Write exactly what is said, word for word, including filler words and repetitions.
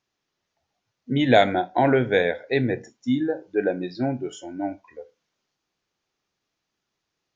Milam enlevèrent Emmett Till de la maison de son oncle.